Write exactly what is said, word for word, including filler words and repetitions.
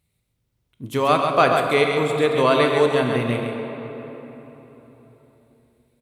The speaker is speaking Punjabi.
ਜੁਆਕ ਭੱਜ ਕੇ ਉਸ ਦੇ ਦੁਆਲੇ ਹੋ ਜਾਂਦੇ ਨੇ.